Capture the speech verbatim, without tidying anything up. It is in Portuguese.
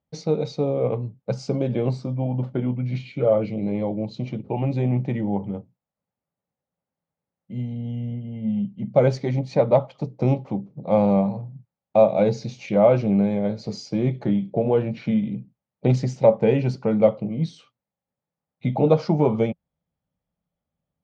essa essa essa semelhança do do período de estiagem, né, em algum sentido, pelo menos aí no interior, né. E e parece que a gente se adapta tanto a a a essa estiagem, né, a essa seca e como a gente pensa em estratégias para lidar com isso, que quando a chuva vem